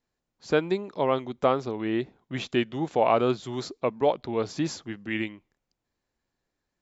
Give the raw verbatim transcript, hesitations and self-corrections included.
sending orangutans away, which they do for other zoos abroad to assist with breeding.